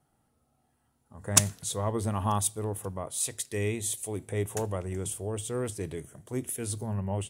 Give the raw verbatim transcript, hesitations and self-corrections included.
Okay, so I was in a hospital for about six days, fully paid for by the U S Forest Service. They did a complete physical and emotional